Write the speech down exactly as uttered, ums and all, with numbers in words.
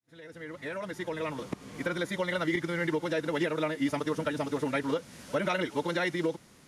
ഏഴോളം S C കോളനികളാണുള്ളത്. ഇത്തരത്തിൽ S C കോളനികളെ നവീകരിക്കുന്നതിന് വേണ്ടി ബ്ലോക്ക് പഞ്ചായത്തിന്റെ വലിയ ഇടപെടലാണ് ഈ സാമ്പത്തിക വർഷം കഴിഞ്ഞ സാമ്പത്തിക വർഷം ഉണ്ടായിട്ടുള്ളത്. വരും കാലങ്ങളിൽ ബ്ലോക്ക് പഞ്ചായത്ത് ഈ ബ്ലോക്ക്